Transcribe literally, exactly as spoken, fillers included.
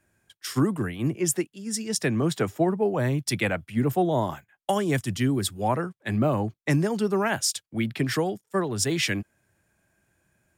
TruGreen is the easiest and most affordable way to get a beautiful lawn. All you have to do is water and mow, and they'll do the rest. Weed control, fertilization.